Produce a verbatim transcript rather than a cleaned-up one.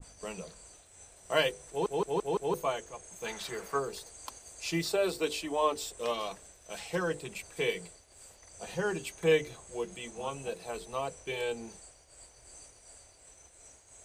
Brenda. All right, we'll, we'll, we'll, we'll clarify a couple things here first. She says that she wants uh, a heritage pig. A heritage pig would be one that has not been